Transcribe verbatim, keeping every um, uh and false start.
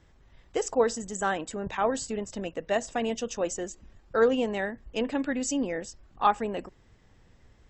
This course is designed to empower students to make the best financial choices early in their income-producing years, offering the